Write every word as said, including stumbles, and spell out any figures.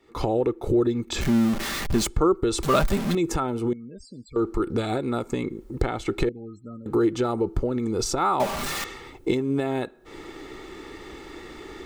called according to his purpose. But I think many times we misinterpret that, and I think Pastor Cable has done a great job of pointing this out, in that